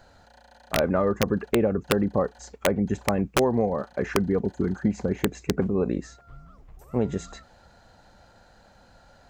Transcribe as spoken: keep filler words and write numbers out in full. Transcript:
I have now recovered eight out of thirty parts. If I can just find four more, I should be able to increase my ship's capabilities. Let me just...